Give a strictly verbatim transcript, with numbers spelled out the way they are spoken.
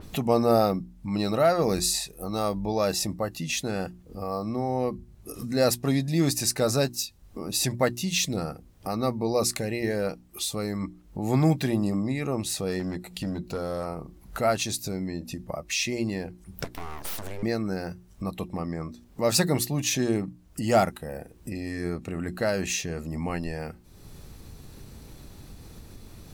чтобы она мне нравилась, она была симпатичная, но для справедливости сказать, симпатична она была скорее своим внутренним миром, своими какими-то качествами, типа общения, современная на тот момент. Во всяком случае, яркая и привлекающая внимание